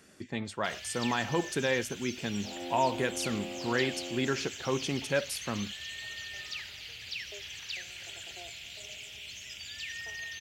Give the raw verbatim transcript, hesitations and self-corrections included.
things right. So my hope today is that we can all get some great leadership coaching tips from